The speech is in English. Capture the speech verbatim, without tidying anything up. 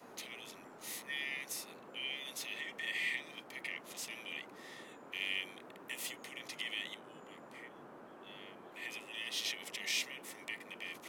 titles in France, and, uh, and so he'd be a hell of a pickup for somebody. Um, if you're putting together your All Black panel, um, has a relationship with Joe Schmidt from back in the day of